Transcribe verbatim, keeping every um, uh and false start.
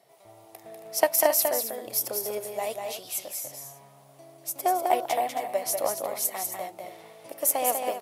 Success for me is to live like Jesus. Still, I try my best to understand them because I have been